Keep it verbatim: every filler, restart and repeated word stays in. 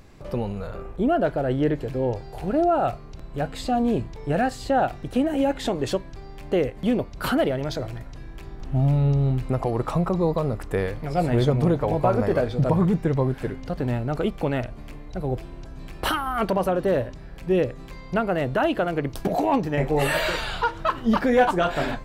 だもんね。今だから言えるけど、これは役者にやらしちゃいけないアクションでしょっていうのかなりありましたからね。うーん、なんか俺感覚が分かんなくて、分かんないでしょ。それがどれか分かんない。バグってたでしょ。バグってるバグってる。だってね、なんか一個ね、なんかこうパーン飛ばされて、でなんかね台かなんかにボコーンってねこう行くやつがあったの。